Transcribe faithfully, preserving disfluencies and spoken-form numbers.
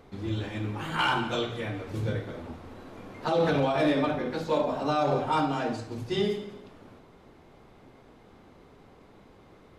idin lahayn maxaan dalkeena ku dari karnaa halkan waa inay marka ka soo baxdaa waxaan nahay isku tii